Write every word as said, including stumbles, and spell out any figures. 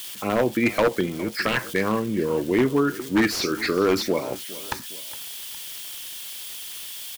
I'll be helping you track down your wayward researcher as well.